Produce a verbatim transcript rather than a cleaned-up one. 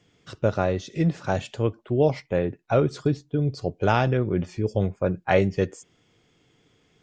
Der Fachbereich Infrastruktur stellt Ausrüstung zur Planung und Führung von Einsätzen her.